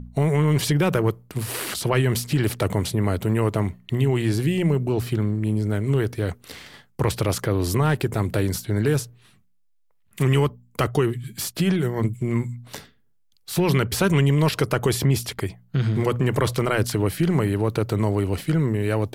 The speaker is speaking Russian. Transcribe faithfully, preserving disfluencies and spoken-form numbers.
Он, он всегда-то вот в своем стиле в таком снимает. У него там «Неуязвимый» был фильм, я не знаю, ну, это я просто рассказываю, «Знаки», там «Таинственный лес». У него такой стиль, он, сложно описать, но немножко такой с мистикой. Угу. Вот мне просто нравятся его фильмы, и вот это новый его фильм, я вот